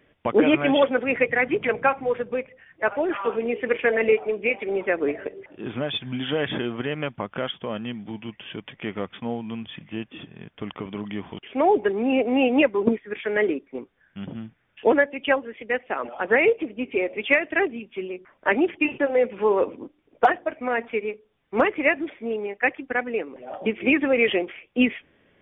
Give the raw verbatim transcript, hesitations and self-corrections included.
Пока, ну, если значит... можно выехать родителям, как может быть такое, чтобы несовершеннолетним детям нельзя выехать? Значит, в ближайшее время пока что они будут все-таки, как Сноуден, сидеть только в других условиях. Сноуден не, не, не был несовершеннолетним. Угу. Он отвечал за себя сам. А за этих детей отвечают родители. Они вписаны в паспорт матери. Мать рядом с ними. Какие проблемы? Безвизовый режим. И